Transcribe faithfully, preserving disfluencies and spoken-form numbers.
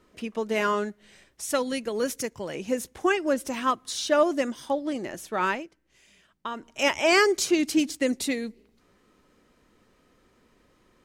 people down so legalistically. His point was to help show them holiness, right? Um, and, and to teach them to